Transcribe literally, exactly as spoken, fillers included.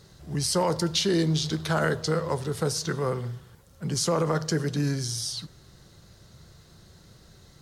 We sought to change the character of the festival and the sort of activities